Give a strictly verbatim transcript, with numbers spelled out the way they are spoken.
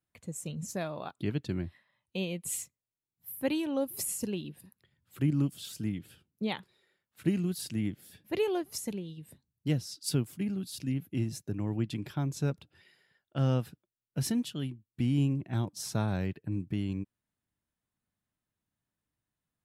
assim. So uh, give it to me. It's friluftsliv. Friluftsliv. Yeah. Friluftsliv. Friluftsliv. Yes. So friluftsliv is the Norwegian concept of essentially being outside and being